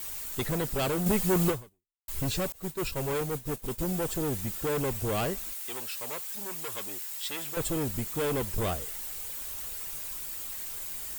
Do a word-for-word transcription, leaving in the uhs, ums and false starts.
এখানে প্রারম্ভিক মূল্য হবে হিসাবকৃত সময়ের মধ্যে প্রথম বছরের বিক্রয়লব্ধ আয় এবং সমাপ্তি মূল্য হবে শেষ বছরের বিক্রয়লব্ধ আয়।